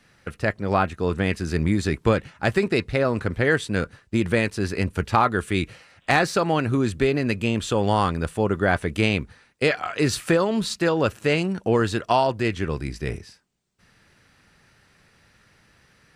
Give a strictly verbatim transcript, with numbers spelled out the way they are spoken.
of technological advances in music, but I think they pale in comparison to the advances in photography. As someone who has been in the game so long, in the photographic game, is film still a thing, or is it all digital these days?